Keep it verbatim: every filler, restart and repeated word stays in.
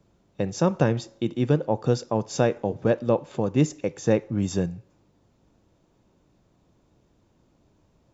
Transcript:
And sometimes it even occurs outside of wedlock for this exact reason.